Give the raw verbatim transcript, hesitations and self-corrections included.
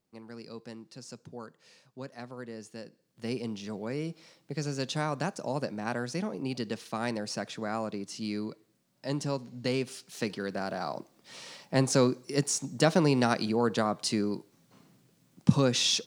and really open to support whatever it is that they enjoy, because as a child, that's all that matters. They don't need to define their sexuality to you until they've figured that out. And so it's definitely not your job to push